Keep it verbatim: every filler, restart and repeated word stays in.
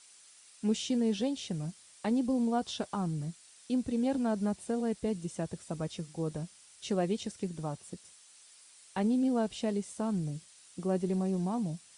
Мужчина и женщина, они был младше Анны, им примерно одна целая пять десятых собачьих года, человеческих двадцать. Они мило общались с Анной, гладили мою маму,